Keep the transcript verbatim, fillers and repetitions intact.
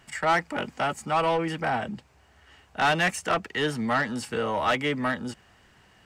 track, but that's not always bad. Uh, next up is Martinsville. I gave Martinsville